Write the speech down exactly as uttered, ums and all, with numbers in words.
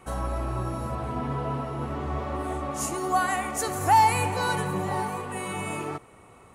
You weren't so faithful to